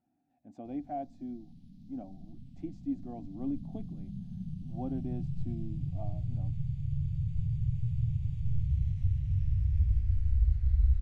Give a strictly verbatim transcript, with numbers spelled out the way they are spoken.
And so they've had to, you know, teach these girls really quickly what it is to, uh, you know,